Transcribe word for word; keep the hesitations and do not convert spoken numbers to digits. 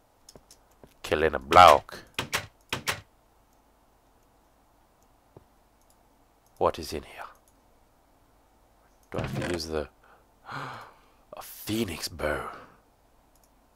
killing a block. What is in here? Do I have to use the... a phoenix bow?